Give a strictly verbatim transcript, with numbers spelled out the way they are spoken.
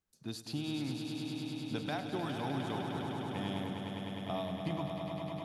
this team, the back door is always open, and um, people